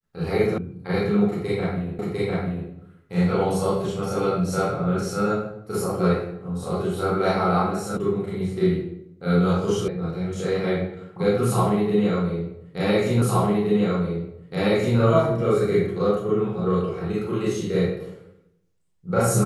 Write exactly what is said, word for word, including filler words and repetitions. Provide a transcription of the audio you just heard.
الحاجات الحاجات اللي ممكن تنجح. يعني انت لو ما سقطتش مثلا بسبب اعمال السنه تسقط لائحه، لو ما سقطتش بسبب لائحه على اعمال السنه دول ممكن يفتري. آه، ما تخش ما تعملش اي حاجه. بجد دول صعبين الدنيا قوي يعني. يعني يكفينا صعبين الدنيا قوي يعني يكفينا لو انت لو ذاكرت وقرأت كل المحاضرات وحليت كل الشيتات بس